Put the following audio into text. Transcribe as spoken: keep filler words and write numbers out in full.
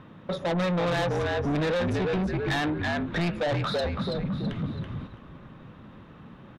was formerly known as Mineral City and, and Pre-Fox.